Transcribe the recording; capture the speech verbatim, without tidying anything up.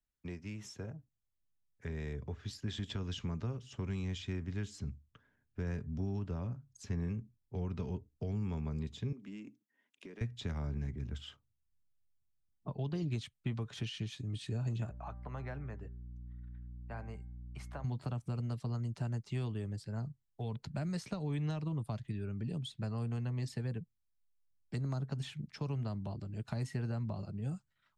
Dediyse e, ofis dışı çalışmada sorun yaşayabilirsin. Ve bu da senin orada o- olmaman için bir gerekçe haline gelir. Ha, o da ilginç bir bakış açısıymış ya. Hiç aklıma gelmedi. Yani İstanbul taraflarında falan internet iyi oluyor mesela. Orada, ben mesela oyunlarda onu fark ediyorum biliyor musun? Ben oyun oynamayı severim. Benim arkadaşım Çorum'dan bağlanıyor, Kayseri'den bağlanıyor.